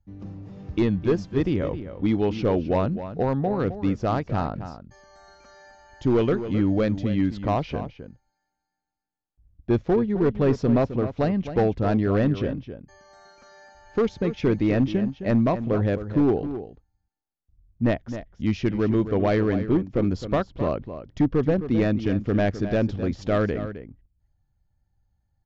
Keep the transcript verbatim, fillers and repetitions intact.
In this video, we will show one or more of these icons to alert you when to use caution. Before you replace a muffler flange bolt on your engine, first make sure the engine and muffler have cooled. Next, you should remove the wire and boot from the spark plug to prevent the engine from accidentally starting.